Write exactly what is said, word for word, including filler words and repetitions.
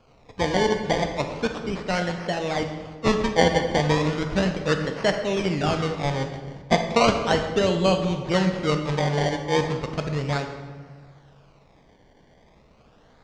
The latest batch of sixty Starlink satellites into orbit from Moon returned to Earth successfully and landed on Earth. Of course, I still love you, Jones, and my mom always for continuing life.